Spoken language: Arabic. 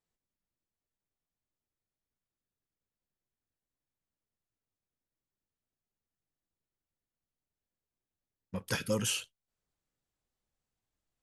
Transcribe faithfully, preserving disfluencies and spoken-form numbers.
ما بتحضرش؟